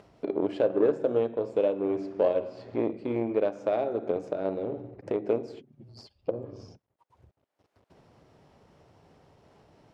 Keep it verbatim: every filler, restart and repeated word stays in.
O xadrez também é considerado um esporte. Que, que engraçado pensar, não? Tem tantos tipos de esportes.